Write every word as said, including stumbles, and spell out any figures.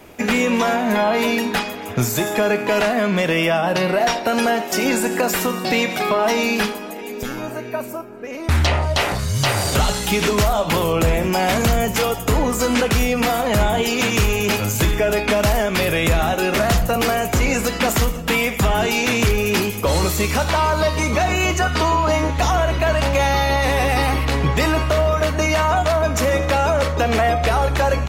जिक्र करे मेरे यार रहता न चीज का सुती पाई राखी दुआ बोले मैं जो तू जिंदगी में आई। जिक्र करे मेरे यार रहता न चीज का सुती पाई। कौन सी खता लगी गई जो तू इनकार करके दिल तोड़ दिया मुझे का तन्ने प्यार करके।